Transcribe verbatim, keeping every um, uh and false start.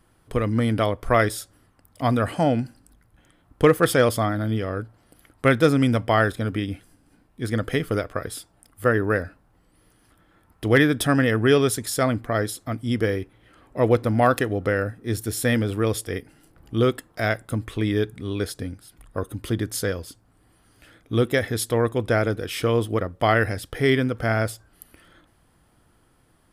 put a million dollar price on their home, put a for sale sign in the yard, but it doesn't mean the buyer is going to be is going to pay for that price. Very rare. The way to determine a realistic selling price on eBay or what the market will bear is the same as real estate. Look at completed listings or completed sales. Look at historical data that shows what a buyer has paid in the past.